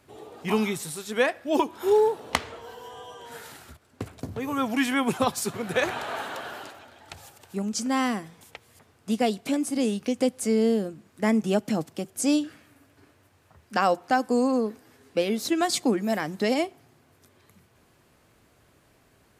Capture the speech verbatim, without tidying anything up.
이런 게 있었어 집에? 오, 오. 아, 이걸 왜 우리 집에 묻어놨어 근데? 용진아, 네가 이 편지를 읽을 때쯤 난 네 옆에 없겠지? 나 없다고 매일 술 마시고 울면 안 돼?